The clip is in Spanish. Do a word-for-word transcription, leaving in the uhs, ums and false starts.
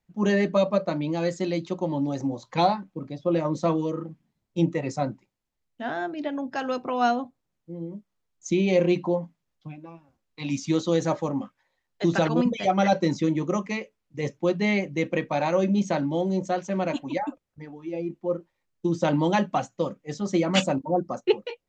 Puré de papa también a veces le echo como nuez moscada, porque eso le da un sabor interesante. Ah, mira, nunca lo he probado. Mm. Sí, es rico, suena delicioso de esa forma. Tu Está salmón me llama la atención. Yo creo que después de, de preparar hoy mi salmón en salsa de maracuyá, me voy a ir por tu salmón al pastor. Eso se llama salmón al pastor.